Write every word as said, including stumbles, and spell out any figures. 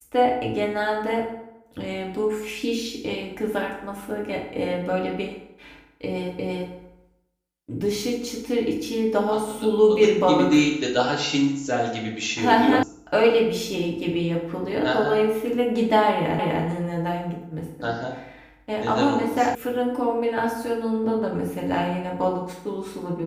İşte genelde e, bu fiş e, kızartması e, böyle bir e, e, dışı çıtır içi daha sulu bir balık gibi değil de daha şinitzel gibi bir şey oluyor. Öyle bir şey gibi yapılıyor. Aha. Dolayısıyla gider yani, yani neden gitmesin. E, ama olmaz? Mesela fırın kombinasyonunda da mesela yine balık sulu sulu bir